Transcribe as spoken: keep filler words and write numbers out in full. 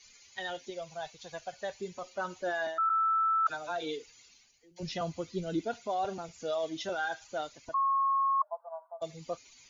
N F T comprati, cioè se per te è più importante magari non c'è un pochino di performance o viceversa, se per te è un po' più importante